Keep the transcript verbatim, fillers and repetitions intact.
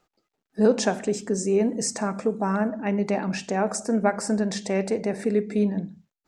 Wirtschaftlich gesehen ist Tacloban eine der am stärksten wachsenden Städte der Philippinen.